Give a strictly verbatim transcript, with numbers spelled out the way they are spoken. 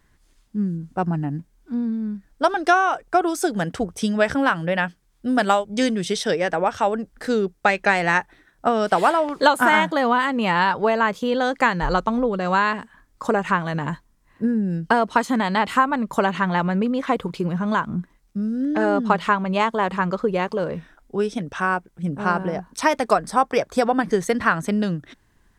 อืมประมาณนั้นอืมแล้วมันก็ก็รู้สึกเหมือนถูกทิ้งไว้ข้างหลังด้วยนะเหมือนเรายืนอยู่เฉยๆอะแต่ว่าเขาคือไปไกลแล้วเออแต่ว่าเราเราแทรกเลยว่าอันเนี้ยเวลาที่เลิกกันอะเราต้องรู้เลยว่าคนละทางแล้วนะอืมเออเพราะฉะนั้นอะถ้ามันคนละทางแล้วมันไม่มีใครถูกทิ้งไว้ข้างหลังเออพอทางมันแยกแล้วทางก็คือแยกเลยอุ้ยเห็นภาพเห็นภาพเลยอะใช่แต่ก่อนชอบเปรียบเทียบว่ามันคือเส้นทางเส้นหนึ่ง